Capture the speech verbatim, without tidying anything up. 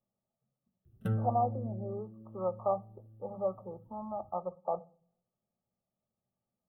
Can I be moved to request the revocation of a sub